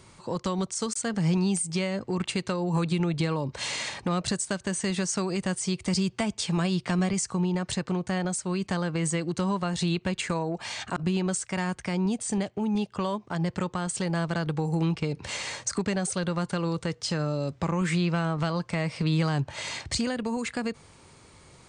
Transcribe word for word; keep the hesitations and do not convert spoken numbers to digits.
o tom, co se v hnízdě určitou hodinu dělo. No a představte si, že jsou i tací, kteří teď mají kamery z komína přepnuté na svoji televizi, u toho vaří, pečou, aby jim zkrátka nic neuniklo a nepropásli návrat bohunky. Skupina sledovatelů teď prožívá velké chvíle. Přílet bohouška vy...